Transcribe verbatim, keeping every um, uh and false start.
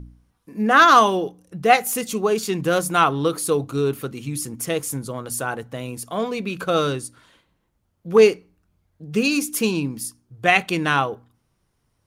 Now, that situation does not look so good for the Houston Texans on the side of things, only because with these teams backing out